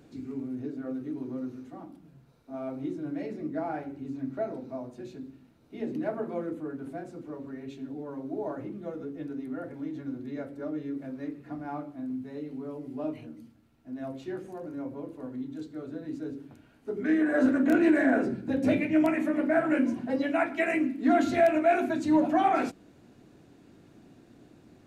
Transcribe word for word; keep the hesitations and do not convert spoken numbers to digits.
His are the people who voted for Trump. Uh, he's an amazing guy. He's an incredible politician. He has never voted for a defense appropriation or a war. He can go to the, into the American Legion or the V F W, and they come out and they will love him. And they'll cheer for him and they'll vote for him. He just goes in and he says, the millionaires and the billionaires, they're taking your money from the veterans, and you're not getting your share of the benefits you were promised.